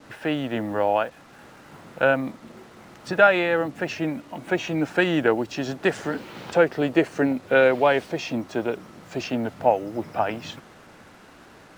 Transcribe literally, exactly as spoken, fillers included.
feed him right. Um, today here I'm fishing, I'm fishing the feeder, which is a different, totally different uh, way of fishing to the fishing the pole with pace.